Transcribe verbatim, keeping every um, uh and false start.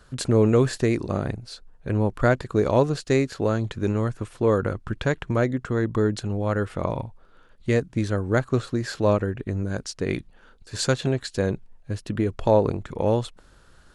know no state lines, and while practically all the states lying to the north of Florida protect migratory birds and waterfowl, yet these are recklessly slaughtered in that state to such an extent as to be appalling to all.